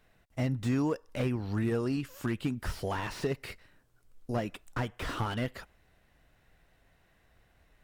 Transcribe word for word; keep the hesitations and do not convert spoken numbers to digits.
and do a really freaking classic, like, iconic